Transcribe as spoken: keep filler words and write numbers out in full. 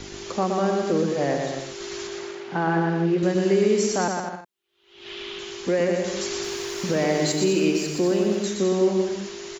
common to have unevenly sized breasts when she is going through